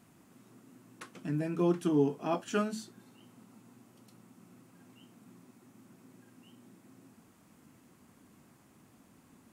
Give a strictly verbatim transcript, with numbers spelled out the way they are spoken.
and then go to options,